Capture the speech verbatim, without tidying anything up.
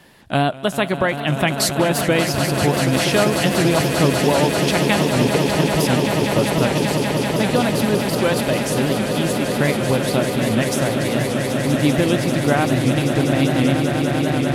Uh, let's take a break and thank Squarespace for supporting the show. Enter the offer code WORLD at checkout and you'll get ten percent off your first purchase. Make your next move to Squarespace so that you can easily create a website for your next idea with the ability to grab a unique domain name